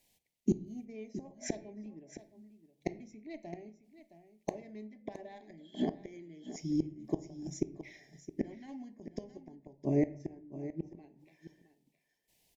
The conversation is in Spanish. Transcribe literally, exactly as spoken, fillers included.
Y de eso saca un libro, en bicicleta, ¿eh? Obviamente para hoteles y cosas así, pero no muy costoso tampoco, ¿eh? O sea, no es normal.